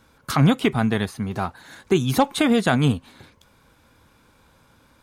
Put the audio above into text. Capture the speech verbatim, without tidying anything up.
강력히 반대를 했습니다. 근데 이석채 회장이